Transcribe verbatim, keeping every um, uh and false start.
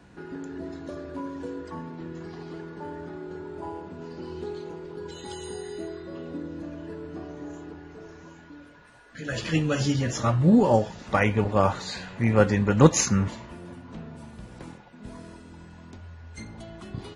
Vielleicht kriegen wir hier jetzt Ramu auch beigebracht, wie wir den benutzen.